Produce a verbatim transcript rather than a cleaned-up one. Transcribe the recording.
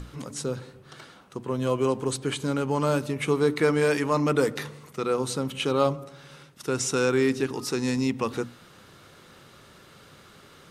Ať se to pro něho bylo prospěšné nebo ne. Tím člověkem je Ivan Medek, kterého jsem včera v té sérii těch ocenění plaket